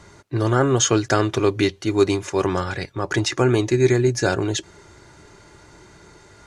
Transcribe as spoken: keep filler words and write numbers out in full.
Non hanno soltanto l'obiettivo di informare, ma principalmente di realizzare un'esperienza